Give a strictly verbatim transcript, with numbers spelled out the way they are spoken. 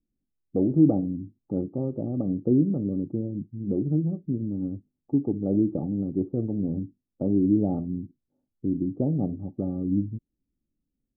đủ thứ bằng, rồi có cả bằng tiếng, bằng đồ này kia, đủ thứ hết, nhưng mà cuối cùng lại đi chọn là kỹ sư công nghệ, tại vì đi làm thì bị trái ngành hoặc là